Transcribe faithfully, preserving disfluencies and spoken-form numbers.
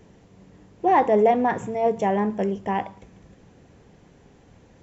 what are the landmarks near Jalan Pelikat